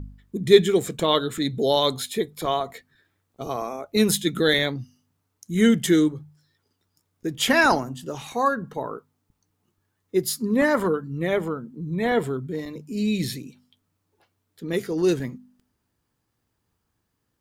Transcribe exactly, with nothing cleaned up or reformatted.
digital photography, blogs, TikTok, uh, Instagram, YouTube. The challenge, the hard part, it's never, never, never been easy to make a living